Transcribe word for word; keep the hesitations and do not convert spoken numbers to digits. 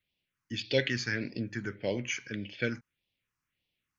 He stuck his hand into the pouch and felt